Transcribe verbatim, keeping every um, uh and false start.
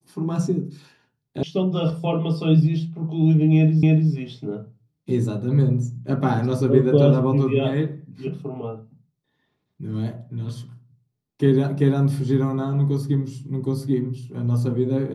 reformar cedo. A questão da reforma só existe porque o dinheiro, dinheiro existe, não é? Exatamente. Epá, a nossa vida toda à volta do dinheiro, E reformar. não é? Nós, queira- queirando fugir ou não, não conseguimos, não conseguimos. A nossa vida